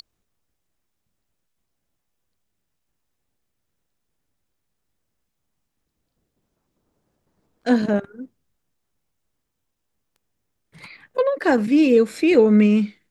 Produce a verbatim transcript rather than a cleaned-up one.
Aham. Eu nunca vi o filme.